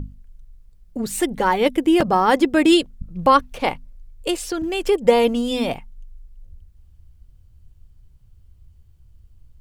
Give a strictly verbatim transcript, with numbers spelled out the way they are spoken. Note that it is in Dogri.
उस गायक दी अबाज बड़ी बक्ख ऐ। एह् सुनने च दयनीय ऐ।